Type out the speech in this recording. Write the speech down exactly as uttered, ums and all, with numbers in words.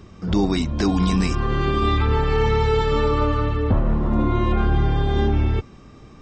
Довий Даунины.